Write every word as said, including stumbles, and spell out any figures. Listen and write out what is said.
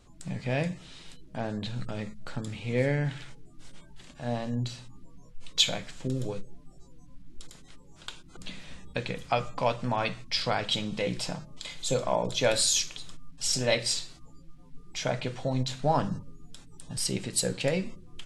Okay, and I come here and track forward. Okay, I've got my tracking data, so I'll just select tracker point one and see if it's okay.